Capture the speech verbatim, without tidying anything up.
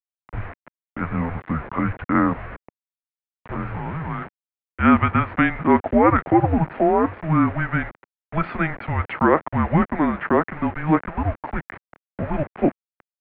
Yeah, but there's been uh, quite, a, quite a lot of times where we've been listening to a track, we're working on a track, and there'll be like a little click, a little pop,